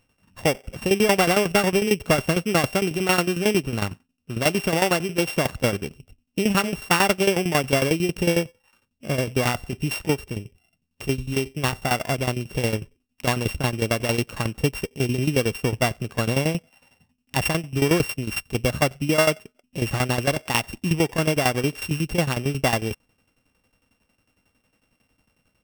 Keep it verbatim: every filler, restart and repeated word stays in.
خب خیلی اومدن گفتن خب ببینید کارشناس ناسا میگه من هنوز نمیدونم، ولی شما اومدید بهش ساختار بدید. این همون فرق اون ماجراییه که دو هفته پیش گفتیم که یک نفر آدمی که دانشمنده و در یک کانتکست علمی داره صحبت میکنه اصلا درست نیست که بخواد بیاد اظهار نظر قطعی بکنه درباره چیزی که هنوز در